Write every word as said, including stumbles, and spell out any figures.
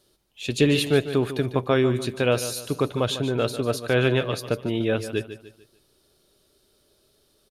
Siedzieliśmy tu w tym pokoju, gdzie teraz stukot maszyny nasuwa skojarzenia ostatniej jazdy.